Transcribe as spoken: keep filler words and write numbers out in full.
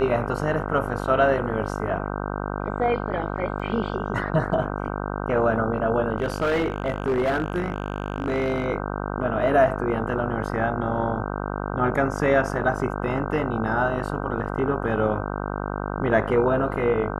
Diga, entonces eres profesora de universidad. Soy profe, sí. Qué bueno, mira, bueno, yo soy estudiante de, bueno, era estudiante de la universidad, no, no alcancé a ser asistente ni nada de eso por el estilo, pero mira, qué bueno que,